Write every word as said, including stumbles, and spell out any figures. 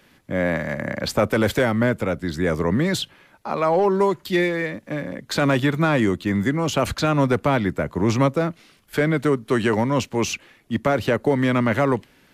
ε, στα τελευταία μέτρα της διαδρομής, αλλά όλο και ε, ξαναγυρνάει ο κίνδυνος, αυξάνονται πάλι τα κρούσματα. Φαίνεται ότι το γεγονός πως υπάρχει ακόμη ένα μεγάλο